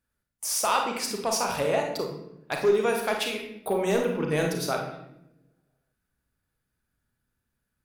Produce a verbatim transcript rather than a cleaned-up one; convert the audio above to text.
sabe que se tu passar reto, aquilo ali vai ficar te comendo por dentro, sabe?